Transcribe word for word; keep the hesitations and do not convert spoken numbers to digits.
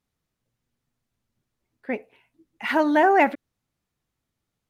Great. Hello, every